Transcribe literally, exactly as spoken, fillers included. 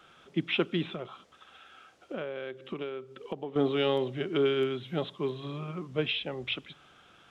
i przepisach, które obowiązują w związku z wejściem przepisów